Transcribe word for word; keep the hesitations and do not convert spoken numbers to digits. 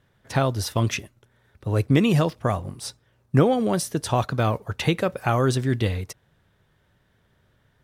erectile dysfunction. But like many health problems, no one wants to talk about or take up hours of your day to